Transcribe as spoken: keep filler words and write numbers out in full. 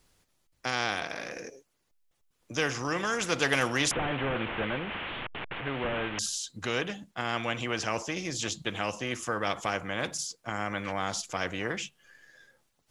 Uh, there's rumors that they're going to re-sign Jordan Simmons, who was good um, when he was healthy. He's just been healthy for about five minutes um, in the last five years.